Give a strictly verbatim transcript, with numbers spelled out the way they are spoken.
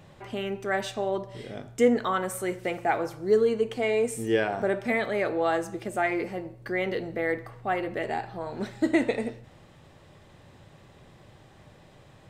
pain threshold. Yeah. Didn't honestly think that was really the case. Yeah. But apparently it was, because I had grinned and bared quite a bit at home.